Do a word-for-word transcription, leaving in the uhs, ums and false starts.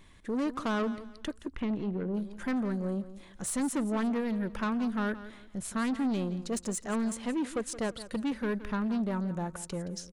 Julia Cloud took the pen eagerly, tremblingly, a sense of wonder in her pounding heart, and signed her name just as Ellen's heavy footsteps could be heard pounding down the back stairs.